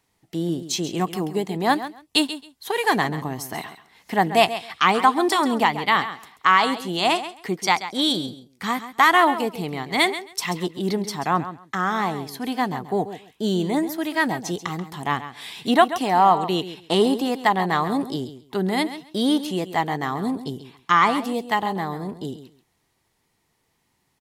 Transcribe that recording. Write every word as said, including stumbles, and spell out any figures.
B, G 이렇게 오게 되면 이 소리가 나는 거였어요. 그런데 I가 혼자 오는 게 아니라 I 뒤에 글자 E가 따라오게 되면은 자기 이름처럼 I 소리가 나고 E는 소리가 나지 않더라. 이렇게요. 우리 A 뒤에 따라 나오는 E 또는 E 뒤에 따라 나오는 E, I 뒤에 따라 나오는 E